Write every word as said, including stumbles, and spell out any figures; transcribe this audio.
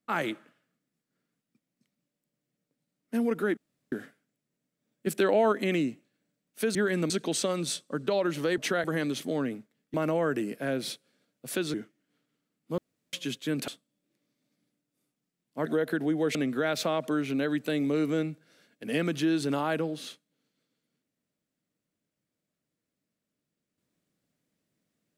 light. Man, what a great picture. If there are any physical in the physical sons or daughters of Abraham this morning, minority as a physical, most just Gentiles. Our record, we worship in grasshoppers and everything moving, and images and idols.